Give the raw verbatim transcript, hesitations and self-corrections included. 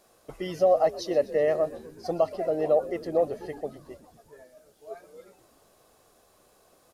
Le paysan à qui est la terre s'embarquait d'un élan étonnant de fécondité.